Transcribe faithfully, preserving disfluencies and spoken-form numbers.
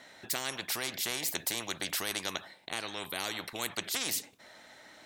time to trade Chase, the team would be trading him at a low value point. But geez,